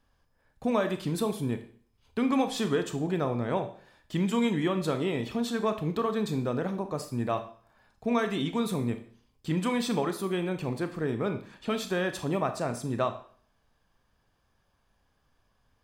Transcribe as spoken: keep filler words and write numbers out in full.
콩 아이디 김성수님, 뜬금없이 왜 조국이 나오나요? 김종인 위원장이 현실과 동떨어진 진단을 한 것 같습니다. 콩 아이디 이군성님, 김종인 씨 머릿속에 있는 경제 프레임은 현 시대에 전혀 맞지 않습니다.